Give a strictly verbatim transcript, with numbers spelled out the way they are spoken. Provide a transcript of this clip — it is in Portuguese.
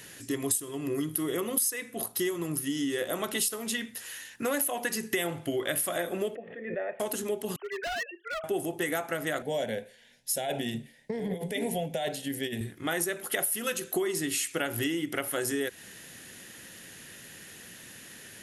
Me emocionou muito. Eu não sei por que eu não vi. É uma questão de... Não é falta de tempo, é, fa... é uma oportunidade. Falta de uma oportunidade. Pô, vou pegar pra ver agora, sabe? Eu tenho vontade de ver, mas é porque a fila de coisas pra ver e pra fazer...